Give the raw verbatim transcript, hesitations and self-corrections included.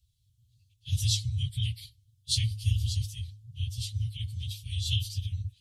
Het is gemakkelijk, zeg ik heel voorzichtig, maar het is gemakkelijk om iets voor jezelf te doen.